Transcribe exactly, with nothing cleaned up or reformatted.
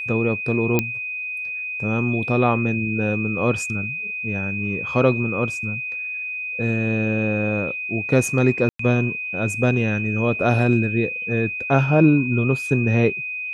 دوري ابطال اوروبا. تمام، وطلع من من ارسنال، يعني خرج من ارسنال. آه وكاس ملك اسبان اسبانيا، يعني هو اتأهل للري... اتأهل لنص النهائي.